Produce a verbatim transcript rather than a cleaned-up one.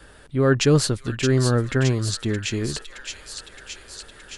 You are Joseph, the dreamer of dreams, dear Jude.